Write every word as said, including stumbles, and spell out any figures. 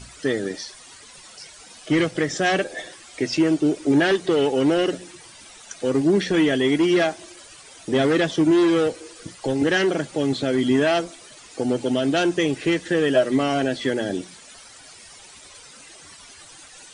ustedes. Quiero expresar que siento un alto honor, orgullo y alegría de haber asumido con gran responsabilidad como comandante en jefe de la Armada Nacional.